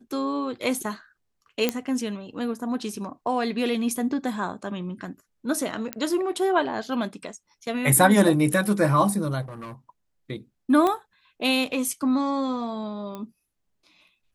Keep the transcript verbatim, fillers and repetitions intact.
Tú, esa, esa canción me, me gusta muchísimo. O El violinista en tu tejado también me encanta. No sé, a mí- yo soy mucho de baladas románticas. Si a mí me Esa preguntan, violinista en tu tejado, si no la conozco. Sí. no, eh, es como